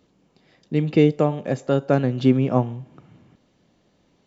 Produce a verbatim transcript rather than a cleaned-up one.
Lim Kay Tong Esther Tan and Jimmy Ong